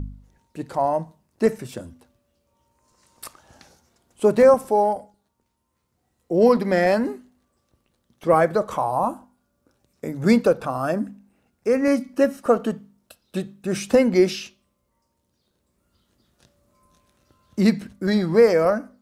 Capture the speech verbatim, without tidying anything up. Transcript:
become deficient. So therefore, old man drive the car in winter time. It is difficult to distinguish if we wear